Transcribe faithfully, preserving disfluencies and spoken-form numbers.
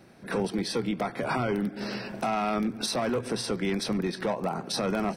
calls me Suggy back at home, um, so I look for Suggy and somebody's got that. So then I